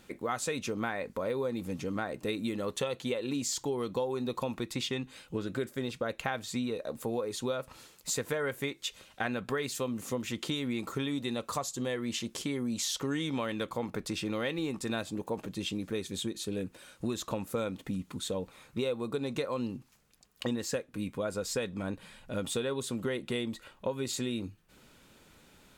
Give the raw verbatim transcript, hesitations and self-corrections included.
well, I say dramatic, but it weren't even dramatic. They, you know, Turkey at least score a goal in the competition. It was a good finish by Kavzi for what it's worth. Seferovic and a brace from, from Shaqiri, including a customary Shaqiri screamer in the competition or any international competition he plays for Switzerland, was confirmed, people. So, yeah, we're going to get on in a sec, people, as I said, man. Um, so there were some great games. Obviously,